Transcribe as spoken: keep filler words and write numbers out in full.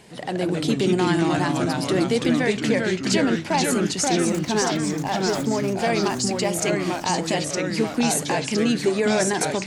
And they were keeping an eye on what Athens was doing. They've been very clear. The German press, interestingly, come out uh, this morning very much suggesting uh, that Greece uh, can leave the euro, and that's probably